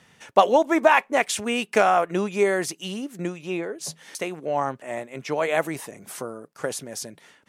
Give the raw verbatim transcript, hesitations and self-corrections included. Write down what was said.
But we'll be back next week, uh, New Year's Eve, New Year's. Stay warm and enjoy everything for Christmas. And